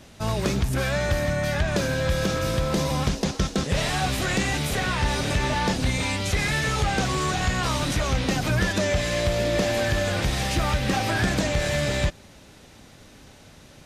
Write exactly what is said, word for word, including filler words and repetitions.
Going through.